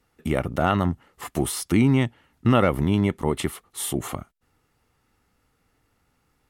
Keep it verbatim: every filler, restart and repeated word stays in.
Иорданом, в пустыне, на равнине против Суфа.